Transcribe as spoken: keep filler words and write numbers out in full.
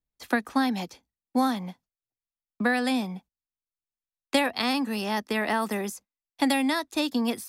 for climate, one. Berlin. They're angry at their elders, and they're not taking it